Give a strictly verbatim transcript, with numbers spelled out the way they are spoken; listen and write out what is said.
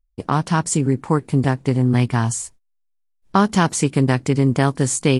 Autopsy report conducted in Lagos. Autopsy conducted in Delta State